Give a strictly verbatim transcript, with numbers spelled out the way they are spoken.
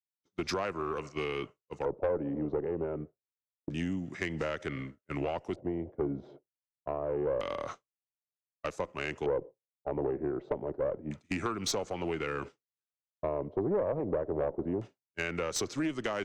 the driver of the of our party, he was like, "Hey man, can you hang back and, and walk with me? Because I uh, I fucked my ankle up on the way here," something like that. He he hurt himself on the way there. Um, so I was like, "Yeah, I'll hang back and walk with you." And uh, so three of the guys